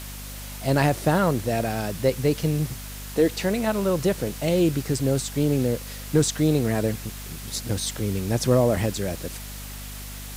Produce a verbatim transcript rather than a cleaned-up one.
And I have found that uh, they, they can, they're turning out a little different. A, because no screening, no screening rather, no screening, that's where all our heads are at. The